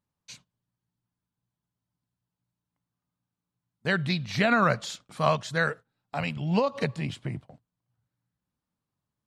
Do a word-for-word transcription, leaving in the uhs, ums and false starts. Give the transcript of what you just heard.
They're degenerates, folks. They're, I mean, look at these people.